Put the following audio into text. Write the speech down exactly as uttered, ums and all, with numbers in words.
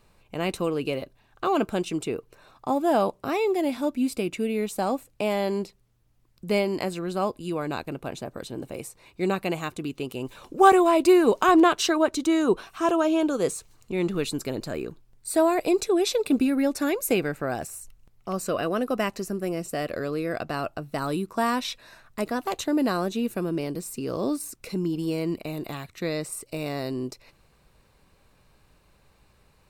And I totally get it. I want to punch him too. Although, I am going to help you stay true to yourself, and then as a result, you are not going to punch that person in the face. You're not going to have to be thinking, what do I do? I'm not sure what to do. How do I handle this? Your intuition's going to tell you. So our intuition can be a real time saver for us. Also, I want to go back to something I said earlier about a value clash. I got that terminology from Amanda Seales, comedian and actress and